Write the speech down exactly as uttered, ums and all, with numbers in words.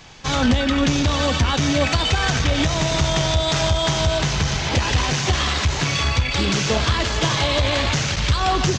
眠りの旅を捧げよう。やがった君と明日へ青く